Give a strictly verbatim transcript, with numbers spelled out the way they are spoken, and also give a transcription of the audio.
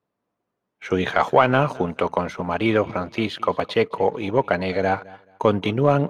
Su hija Juana, junto con su marido Francisco Pacheco y Bocanegra, continúan